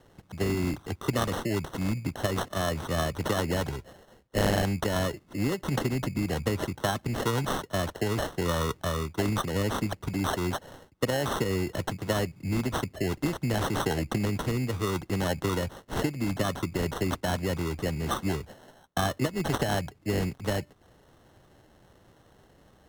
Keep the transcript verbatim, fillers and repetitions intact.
they could not afford food because of uh, the dry weather. And uh, we'll continue to be the basic crop insurance, uh, of course, for our, our grains and oilseed producers, but also uh, to provide needed support, if necessary, to maintain the herd in Alberta should we, God forbid, face bad weather again this year. Uh, let me just add, Aaron, that